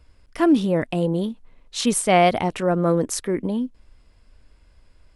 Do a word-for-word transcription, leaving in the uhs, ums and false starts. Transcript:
"Come here, Amy," she said after a moment's scrutiny.